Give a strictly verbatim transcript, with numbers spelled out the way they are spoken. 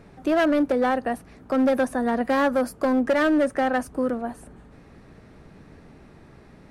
relativamente largas, con dedos alargados, con grandes garras curvas.